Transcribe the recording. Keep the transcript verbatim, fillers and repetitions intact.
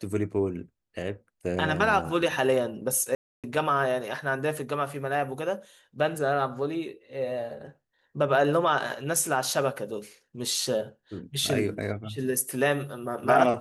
فولي بول. لعبت انا بلعب آه، فولي حاليا بس في الجامعه، يعني احنا عندنا في الجامعه في ملاعب وكده، بنزل العب فولي. آه، ببقى اللي هم الناس اللي على الشبكه دول، مش مش ايوه ال... ايوه مش فاهم. الاستلام، ما ما لا انا